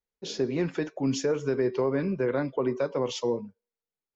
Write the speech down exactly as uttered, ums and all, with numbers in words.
s'havien fet concerts de Beethoven de gran qualitat a Barcelona.